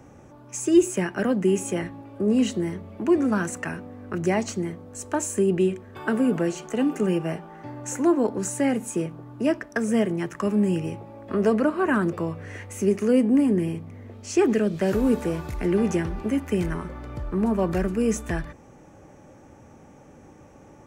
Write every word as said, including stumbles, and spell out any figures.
Сійся, родися, ніжне, будь ласка, вдячне, спасибі, вибач, тремтливе, слово у серці, як зернятко в ниві. Доброго ранку, світлої днини, щедро даруйте людям, дитино. Мова барвиста,